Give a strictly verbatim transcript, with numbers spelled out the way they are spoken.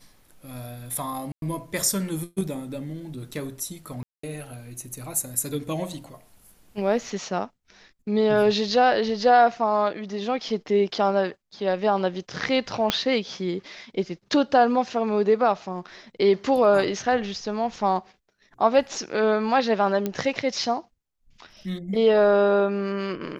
Enfin, euh, moi, personne ne veut d'un d'un monde chaotique, en guerre, euh, et cetera. Ça, ça donne pas envie, quoi. Ouais, c'est ça. Mais euh, Mhm. j'ai déjà, j'ai déjà enfin, eu des gens qui étaient, qui, en av- qui avaient un avis très tranché et qui étaient totalement fermés au débat. Enfin, et pour euh, Ah. Israël, justement, enfin, en fait, euh, moi, j'avais un ami très chrétien. Mhm. et, euh,